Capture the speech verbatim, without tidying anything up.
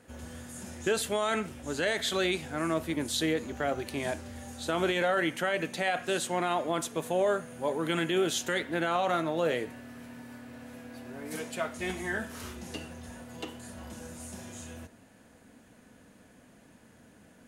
This one was actually, I don't know if you can see it, you probably can't. Somebody had already tried to tap this one out once before. What we're going to do is straighten it out on the lathe. So we're going to get it chucked in here.